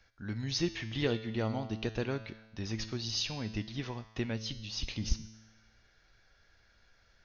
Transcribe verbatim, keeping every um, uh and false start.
Le musée publie régulièrement des catalogues, des expositions et des livres thématiques du cyclisme.